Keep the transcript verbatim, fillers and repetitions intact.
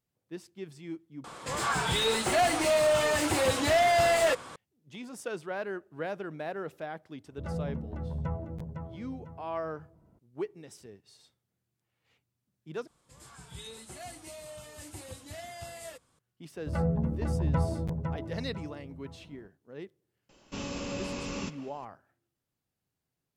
This gives you... you yeah, yeah, yeah, yeah, yeah. Jesus says rather, rather matter-of-factly to the disciples, you are witnesses. He doesn't... Yeah, yeah, yeah, yeah, yeah. He says, this is identity language here, right? This is who you are.